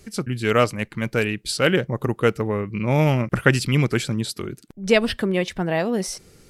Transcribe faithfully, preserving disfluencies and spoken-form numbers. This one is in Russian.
Люди разные комментарии писали вокруг этого, но проходить мимо точно не стоит. Девушка мне очень понравилась.